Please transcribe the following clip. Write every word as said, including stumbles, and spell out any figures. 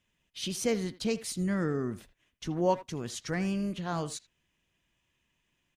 She says it takes nerve to walk to a strange house